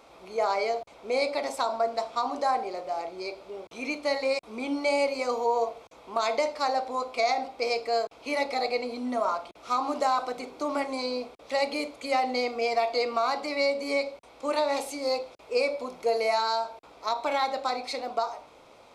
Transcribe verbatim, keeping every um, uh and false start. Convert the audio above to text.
ගිය අය මේකට සම්බන්ධ හමුදා නිලධාරියෙක් ගිරිතලේ මින්නේරිය හෝ මඩ කලපුව කැම්ප් එකක හිර කරගෙන ඉන්නවා. හමුදාපතිතුමනි ප්‍රගීත් කියන්නේ මේ රටේ මාධ්‍යවේදියෙක් පුරවැසියෙක්. ඒ පුද්ගලයා අපරාධ පරීක්ෂණ